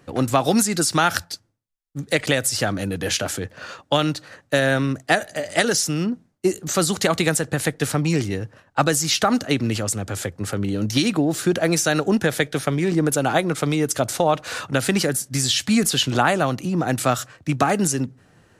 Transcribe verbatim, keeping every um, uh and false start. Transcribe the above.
Und warum sie das macht, erklärt sich ja am Ende der Staffel. Und ähm, Allison versucht ja auch die ganze Zeit perfekte Familie. Aber sie stammt eben nicht aus einer perfekten Familie. Und Diego führt eigentlich seine unperfekte Familie mit seiner eigenen Familie jetzt gerade fort. Und da finde ich als dieses Spiel zwischen Lila und ihm einfach, die beiden sind